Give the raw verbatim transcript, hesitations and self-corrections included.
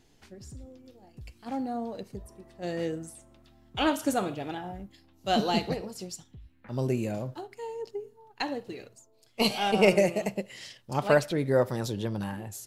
personally, like, I don't know if it's because, I don't know if it's because I'm a Gemini, but like, wait, what's your sign? I'm a Leo. Okay, Leo. I like Leos. Um, My like, first three girlfriends were Geminis.